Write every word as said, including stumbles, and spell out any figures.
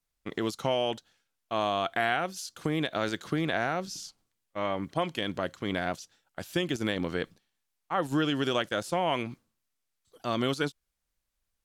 It was called uh, Avs Queen. Uh, is it Queen Avs? Um, Pumpkin by Queen Avs, I think is the name of it. I really, really like that song. Um, it was